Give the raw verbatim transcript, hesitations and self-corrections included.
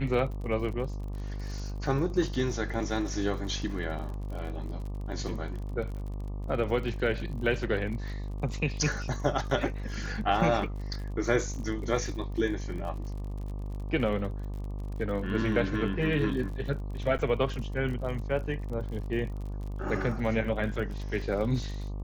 Ginza oder so bloß. Vermutlich Ginza, kann sein, dass ich auch in Shibuya äh, lande. Eins von beiden. Ja. Ah, da wollte ich gleich, gleich sogar hin. Ah, das heißt, du, du hast jetzt noch Pläne für den Abend. Genau, genau. Genau, deswegen dachte ich mir, okay, ich, ich, ich war jetzt aber doch schon schnell mit allem fertig. Da dachte ich mir, okay, da könnte man ja noch ein, zwei Gespräche haben.